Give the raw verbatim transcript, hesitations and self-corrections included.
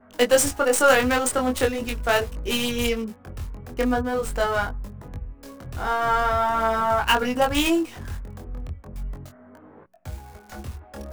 Entonces por eso a mí me gusta mucho Linkin Park. Y ¿qué más me gustaba? Uh, Avril Lavigne.